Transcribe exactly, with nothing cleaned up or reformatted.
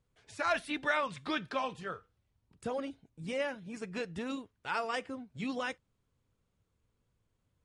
Sassy Brown's good culture. Tony, yeah, he's a good dude. I like him. You like